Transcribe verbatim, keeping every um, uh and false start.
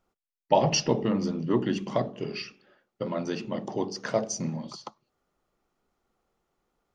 Bartstoppeln sind wirklich praktisch, wenn man sich mal kurz kratzen muss.